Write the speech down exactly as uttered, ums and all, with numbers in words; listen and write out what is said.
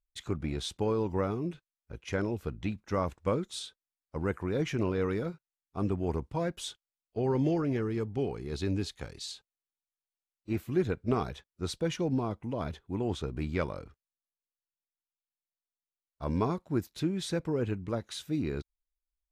This could be a spoil ground, a channel for deep draft boats, a recreational area, underwater pipes, or a mooring area buoy, as in this case. If lit at night, the special marked light will also be yellow. A mark with two separated black spheres